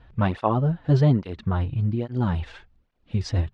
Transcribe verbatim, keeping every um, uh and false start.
"My father has ended my Indian life," he said.